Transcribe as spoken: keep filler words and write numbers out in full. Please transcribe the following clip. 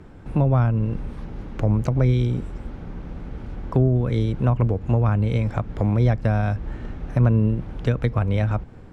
เมื่อวานผมต้องไปกู้ไอ้นอกระบบเมื่อวานนี้เองครับผมไม่อยากจะให้มันเยอะไปกว่านี้ครับ